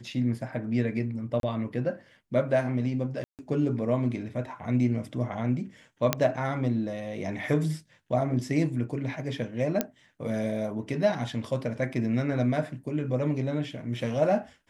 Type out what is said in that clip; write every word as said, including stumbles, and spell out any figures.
بتشيل مساحة كبيرة جدا طبعا وكده. ببدأ أعمل إيه؟ ببدأ أشوف كل البرامج اللي فاتحة عندي المفتوحة عندي، وأبدأ أعمل آه، يعني حفظ وأعمل سيف لكل حاجة شغالة آه، وكده، عشان خاطر أتأكد إن أنا لما أقفل كل البرامج اللي أنا ش- مشغلها